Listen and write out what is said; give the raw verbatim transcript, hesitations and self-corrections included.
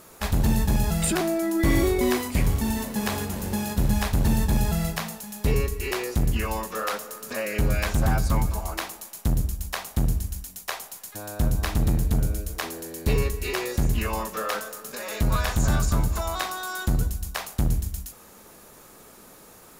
Tariq, it is your birthday, let's have some fun. It is your birthday, let's have some fun.